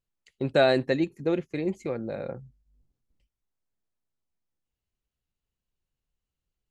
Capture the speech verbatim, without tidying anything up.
انت انت ليك في الدوري الفرنسي ولا؟